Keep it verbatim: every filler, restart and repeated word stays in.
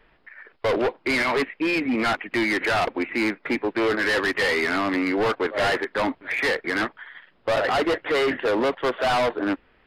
But, you know, it's easy not to do your job. We see people doing it every day, you know. I mean, you work with guys that don't do shit, you know. But I get paid to look for fouls, and if